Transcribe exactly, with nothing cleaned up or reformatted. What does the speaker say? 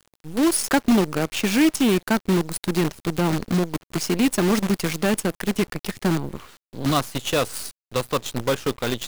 вуз, как много общежитий, как много студентов туда могут поселиться, может быть, ожидается открытие каких-то новых? У нас сейчас достаточно большое количество